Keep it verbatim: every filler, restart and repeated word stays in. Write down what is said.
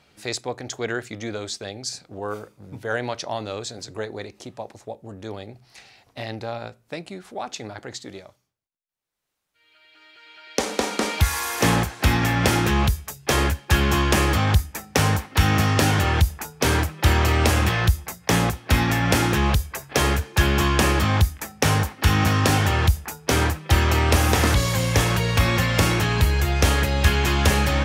Facebook and Twitter, if you do those things, we're very much on those, and it's a great way to keep up with what we're doing. And uh, thank you for watching MacBreak Studio.